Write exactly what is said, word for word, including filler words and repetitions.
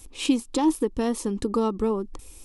She's just the person to go abroad.